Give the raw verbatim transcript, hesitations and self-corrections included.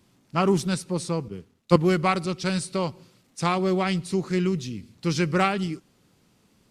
na różne sposoby. To były bardzo często całe łańcuchy ludzi, którzy brali